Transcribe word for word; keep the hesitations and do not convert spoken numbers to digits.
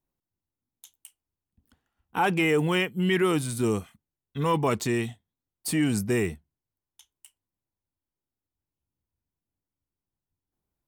A ga-enwe mmiri ozuzo n'ụbọchị Tuesday.